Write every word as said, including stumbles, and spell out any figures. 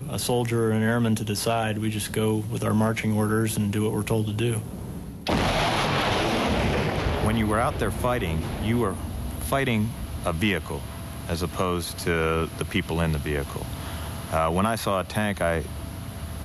a soldier or an airman to decide. We just go with our marching orders and do what we're told to do. When you were out there fighting, you were fighting a vehicle as opposed to the people in the vehicle. Uh, when I saw a tank, I